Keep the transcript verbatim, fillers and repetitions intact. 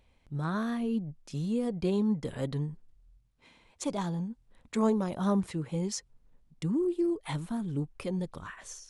"My dear Dame Durden," said Alan, drawing my arm through his, "do you ever look in the glass?"